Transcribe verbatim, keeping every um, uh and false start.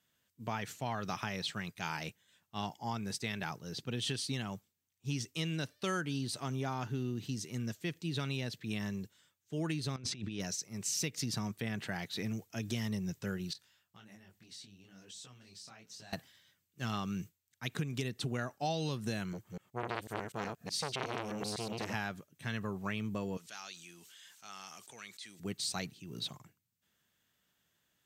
by far the highest ranked guy uh, on the standout list. But it's just, you know, he's in the thirties on Yahoo. He's in the fifties on E S P N, forties on C B S, and sixties on Fantrax, and again in the thirties on N F B C. You know, there's so many sites that um, I couldn't get it to where all of them C J Abrams seemed to have kind of a rainbow of value uh, according to which site he was on.